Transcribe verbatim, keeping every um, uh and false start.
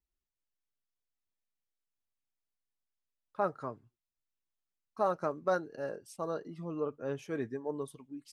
Kankam, kankam ben e, sana ilk olarak e, şöyle diyeyim. Ondan sonra bu